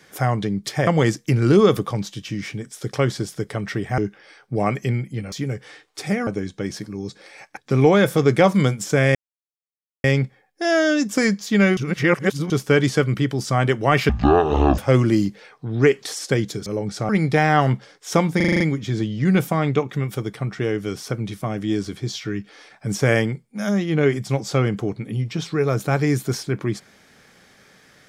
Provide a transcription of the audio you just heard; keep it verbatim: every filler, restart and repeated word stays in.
founding text. In some ways, in lieu of a constitution, it's the closest the country has to one in, you know, you know, tear those basic laws. The lawyer for the government saying, eh, it's, it's, you know, just thirty-seven people signed it. Why should have holy writ status alongside bring down something which is a unifying document for the country over seventy-five years of history and saying, no, you know, it's not so important. And you just realize that is the slippery